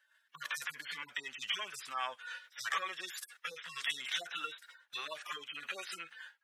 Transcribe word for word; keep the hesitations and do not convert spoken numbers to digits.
If you join us now, psychologist, personality catalyst, life coach, and person